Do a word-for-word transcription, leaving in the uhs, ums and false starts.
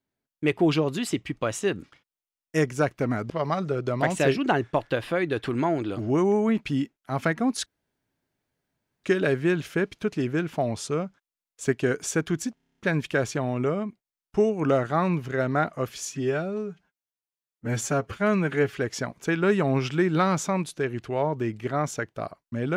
mais qu'aujourd'hui, c'est plus possible. Exactement. Pas mal de demandes. Ça joue dans le portefeuille de tout le monde, là. Oui, oui, oui. Puis, en fin de compte, ce que la ville fait, puis toutes les villes font ça, c'est que cet outil de planification-là, pour le rendre vraiment officiel, bien, ça prend une réflexion. Tu sais, là, ils ont gelé l'ensemble du territoire des grands secteurs. Mais là,